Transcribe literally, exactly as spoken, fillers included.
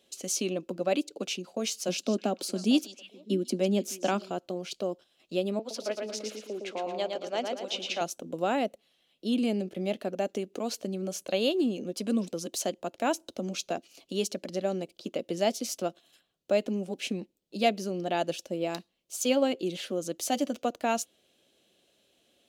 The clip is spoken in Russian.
сильно поговорить, очень хочется что-то обсудить, и у тебя нет страха о том, что я не могу собрать мысли в кучу, а у меня, так, знаете, очень часто бывает. Или, например, когда ты просто не в настроении, но тебе нужно записать подкаст, потому что есть определенные какие-то обязательства. Поэтому, в общем, я безумно рада, что я села и решила записать этот подкаст.